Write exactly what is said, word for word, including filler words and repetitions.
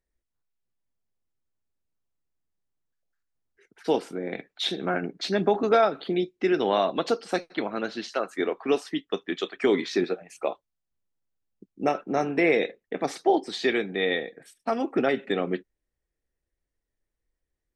そうですね。ち、まあ、ちなみに僕が気に入ってるのは、まあ、ちょっとさっきも話したんですけど、クロスフィットっていうちょっと競技してるじゃないですか。な、なんで、やっぱスポーツしてるんで、寒くないっていうのはめっ